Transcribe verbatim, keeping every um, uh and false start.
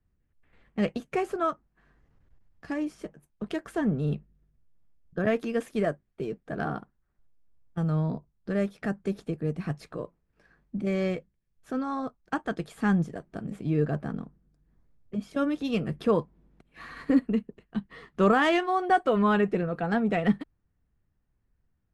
なんか一回その会社、お客さんにどら焼きが好きだって言ったら、あの、どら焼き買ってきてくれてはちこ。で、その、会った時さんじだったんです、夕方の。で、賞味期限が今日。でドラえもんだと思われてるのかなみたいな。